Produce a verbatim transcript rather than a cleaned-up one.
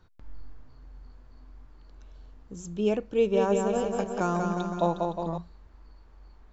сбер привязывай аккаунт okko